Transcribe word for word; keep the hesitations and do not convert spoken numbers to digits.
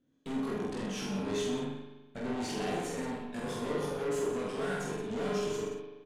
incompetent journalisme, waarin misleid en hebben gelogen over wat later juist